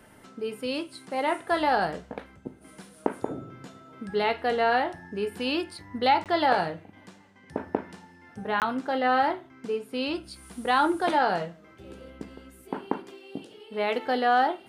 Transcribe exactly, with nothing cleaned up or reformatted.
This is parrot color. Black color. This is black color. Brown color. This is brown color. Red color.